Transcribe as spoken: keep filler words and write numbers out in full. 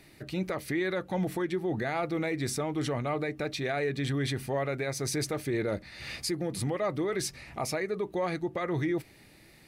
Quinta-feira, como foi divulgado na edição do Jornal da Itatiaia de Juiz de Fora dessa sexta-feira. Segundo os moradores, a saída do córrego para o rio